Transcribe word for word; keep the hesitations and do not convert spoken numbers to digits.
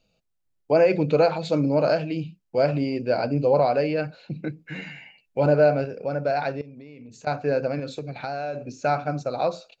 وانا ايه كنت رايح اصلا من ورا اهلي، واهلي ده قاعدين يدوروا عليا. وانا بقى وانا بقى قاعد ايه من الساعه تمانية الصبح لحد الساعه خمسة العصر.